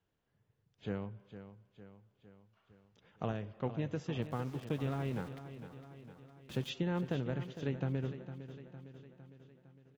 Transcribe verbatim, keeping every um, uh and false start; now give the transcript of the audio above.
Že jo? Ale koukněte se, že Pán Bůh to dělá jinak. Přečti nám ten verš, který tam je do...